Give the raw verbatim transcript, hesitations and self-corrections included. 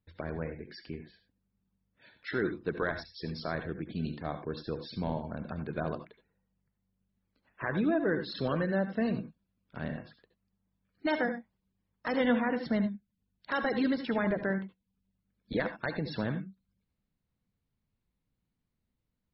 by way of excuse. True, the breasts inside her bikini top were still small and undeveloped. "Have you ever swum in that thing?" I asked. "Never. I don't know how to swim. How about you, Mister Wind-Up Bird?" "Yeah, I can swim."